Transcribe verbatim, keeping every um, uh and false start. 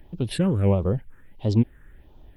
The show, however, has